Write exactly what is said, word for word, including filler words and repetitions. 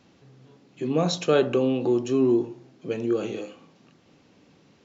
You must try Dangojiru when you are here.